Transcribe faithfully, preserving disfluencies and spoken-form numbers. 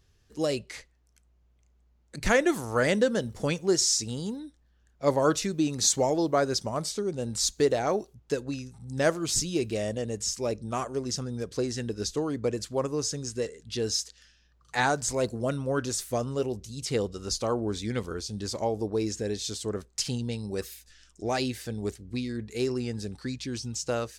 like, kind of random and pointless scene of R two being swallowed by this monster and then spit out that we never see again. And it's like not really something that plays into the story, but it's one of those things that just adds like one more just fun little detail to the Star Wars universe, and just all the ways that it's just sort of teeming with life and with weird aliens and creatures and stuff.